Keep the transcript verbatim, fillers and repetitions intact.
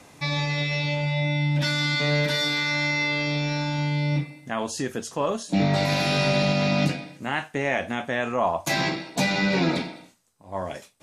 Now we'll see if it's close. Not bad, not bad at all. All right.